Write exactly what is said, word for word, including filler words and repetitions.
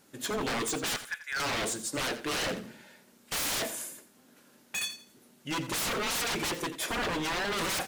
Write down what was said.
It's all low, it's about fifty dollars, it's not bad. If you don't want to get the tool and you only have